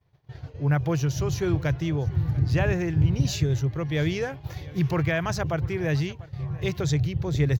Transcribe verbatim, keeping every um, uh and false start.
un apoyo socioeducativo ya desde el inicio de su propia vida, y porque además a partir de allí estos equipos y el